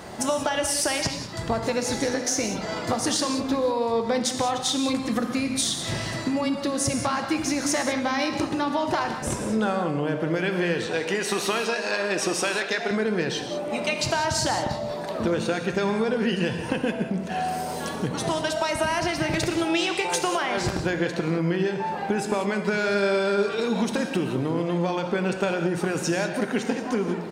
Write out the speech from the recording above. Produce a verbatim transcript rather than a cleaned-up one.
De voltar a Seixas? Pode ter a certeza que sim. Vocês são muito bem dispostos, muito divertidos, muito simpáticos e recebem bem, porque não voltar? Não, não é a primeira vez. Aqui em Soções é, Soções é que é a primeira vez. E o que é que está a achar? Estou a achar que isto é uma maravilha. Gostou das paisagens, da gastronomia? O que é que gostou mais? Da gastronomia, principalmente, uh, eu gostei de tudo. Não, não vale a pena estar a diferenciar, porque gostei de tudo.